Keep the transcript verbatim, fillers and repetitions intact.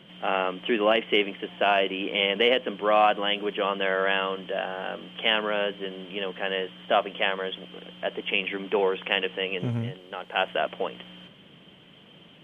um, through the Life Saving Society, and they had some broad language on there around um, cameras and, you know, kind of stopping cameras at the change room doors kind of thing, and, mm-hmm. and not past that point.